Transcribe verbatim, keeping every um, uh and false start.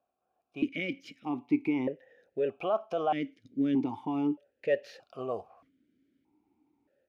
The edge of the gun will block the light when the oil gets low.